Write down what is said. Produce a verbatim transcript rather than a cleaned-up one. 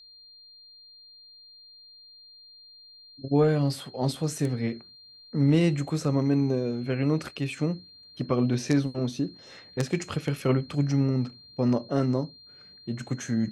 Ouais, en, so- en soi, c'est vrai. Mais du coup, ça m'amène euh, vers une autre question qui parle de saison aussi. Est-ce que tu préfères faire le tour du monde pendant un an et du coup, tu